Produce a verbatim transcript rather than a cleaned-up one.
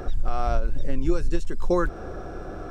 uh, and U S District Court